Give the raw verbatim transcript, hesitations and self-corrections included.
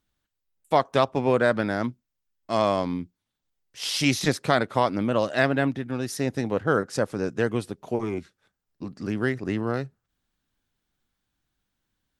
fucked up about Eminem. Um, she's just kind of caught in the middle. Eminem didn't really say anything about her except for that. There goes the Coy Leroy. Leroy.